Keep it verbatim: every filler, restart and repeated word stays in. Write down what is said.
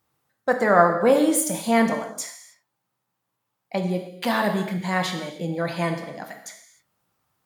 But there are ways to handle it. And you gotta be compassionate in your handling of it.